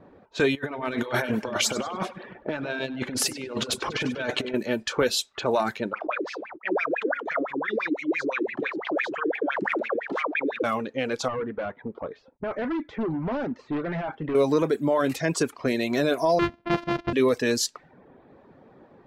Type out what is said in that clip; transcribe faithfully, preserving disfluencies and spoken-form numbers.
So you're going to want to go ahead and brush that off, and then you can see you'll just push it back in and twist to lock into place. And then really easily you just twist right down, and it's already back in place. Now every two months you're going to have to do a little bit more intensive cleaning, and it all to do with is